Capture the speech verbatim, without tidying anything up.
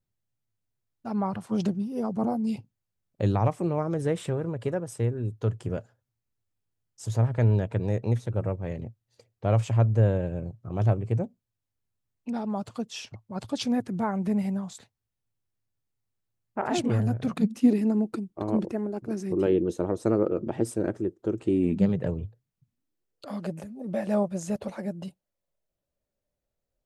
لا ما اعرفوش، ده بي ايه عباره عن ايه؟ اللي اعرفه ان هو عامل زي الشاورما كده، بس هي التركي بقى. بس بصراحه كان كان نفسي اجربها يعني. تعرفش حد عملها قبل كده؟ لا ما اعتقدش ما اعتقدش ان هي تتباع عندنا هنا اصلا. مفيش عادي محلات يعني. تركي كتير هنا ممكن تكون اه، بتعمل اكله زي دي. قليل بصراحه، بس انا ب- بحس ان الاكل التركي جامد قوي. اه جدا، البقلاوه بالذات والحاجات دي.